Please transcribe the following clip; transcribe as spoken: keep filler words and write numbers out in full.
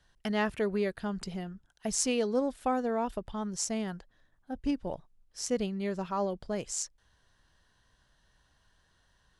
And after we are come to him, I see a little farther off upon the sand a people sitting near the hollow place.